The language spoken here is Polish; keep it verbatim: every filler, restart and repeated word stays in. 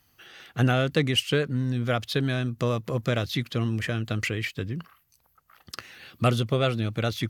A na dodatek jeszcze w Rabce miałem po operacji, którą musiałem tam przejść wtedy, bardzo poważnej operacji,